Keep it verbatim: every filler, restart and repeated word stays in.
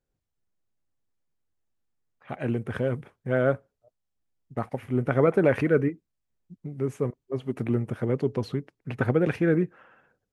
حق الانتخاب يا، ده في الانتخابات الأخيرة دي. لسه بمناسبة الانتخابات والتصويت، الانتخابات الأخيرة دي